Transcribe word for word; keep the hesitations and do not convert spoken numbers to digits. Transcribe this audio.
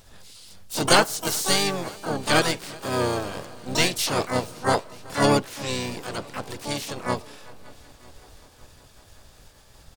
So that's the same organic uh, nature of what poetry and an application of